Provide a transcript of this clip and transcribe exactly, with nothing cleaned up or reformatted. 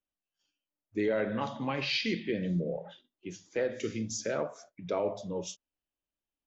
They are not my sheep anymore, he said to himself without no.